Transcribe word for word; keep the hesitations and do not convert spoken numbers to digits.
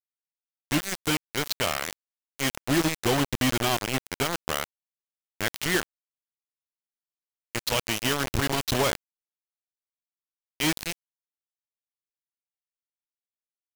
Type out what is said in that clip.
do you think this guy is really going to be the nominee for the Democrat next year? It's like a year and three months away. Is he?